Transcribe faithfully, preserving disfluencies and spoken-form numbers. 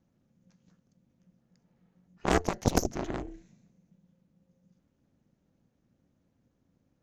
этот ресторан